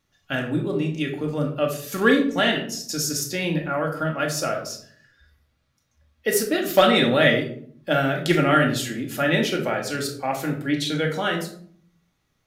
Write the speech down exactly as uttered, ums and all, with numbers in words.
And we will need the equivalent of three planets to sustain our current lifestyles. It's a bit funny in a way, uh, given our industry. Financial advisors often preach to their clients,